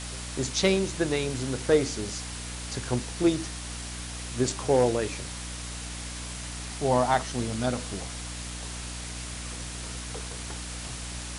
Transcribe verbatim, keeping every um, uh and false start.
is change the names and the faces to complete this correlation. Or actually a metaphor.